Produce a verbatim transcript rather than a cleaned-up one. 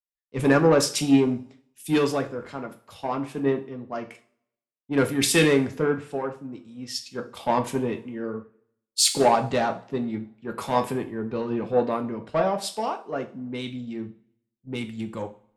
If an M L S team feels like they're kind of confident in, like, you know, if you're sitting third, fourth in the East, you're confident in your squad depth and you you're confident in your ability to hold on to a playoff spot, like maybe you maybe you go